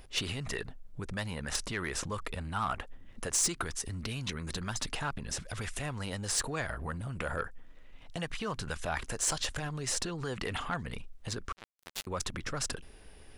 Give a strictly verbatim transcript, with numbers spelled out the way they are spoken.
She hinted, with many a mysterious look and nod, that secrets endangering the domestic happiness of every family in the square were known to her, and appealed to the fact that such families still lived in harmony as it was to be trusted.